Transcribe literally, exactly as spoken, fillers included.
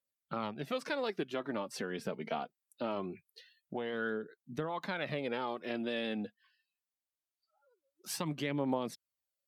Um, it feels kind of like the Juggernaut series that we got, um, where they're all kind of hanging out, and then some Gamma monster